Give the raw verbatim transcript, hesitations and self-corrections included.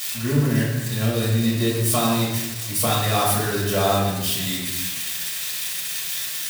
grooming her, you know, and he did, he finally, he finally offered her the job, and she,